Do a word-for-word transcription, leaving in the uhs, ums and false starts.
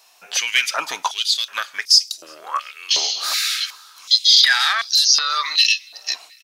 Schon wenn es anfängt, Kreuzfahrt nach Mexiko. Also. Ja, also